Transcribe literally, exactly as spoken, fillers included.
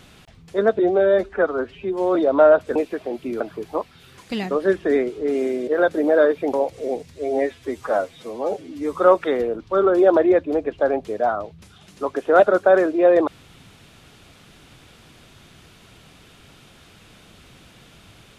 Es la primera vez que recibo llamadas en ese sentido antes, ¿no? Claro. Entonces, eh, eh, es la primera vez en, en, en este caso, ¿no? Yo creo que el pueblo de Villa María tiene que estar enterado. Lo que se va a tratar el día de mañana